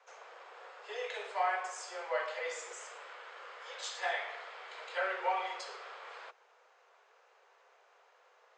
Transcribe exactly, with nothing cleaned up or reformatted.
Here you can find C N Y cases. Each tank can carry one liter.